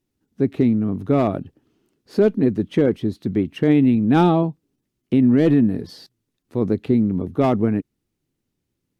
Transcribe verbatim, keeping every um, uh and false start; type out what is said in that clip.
the kingdom of God. Certainly the church is to be training now in readiness for the kingdom of God when it